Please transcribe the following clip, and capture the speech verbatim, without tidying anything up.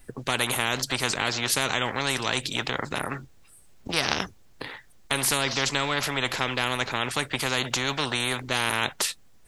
butting heads because, as you said, I don't really like either of them. Yeah. And so, like, there's no way for me to come down on the conflict because I do believe that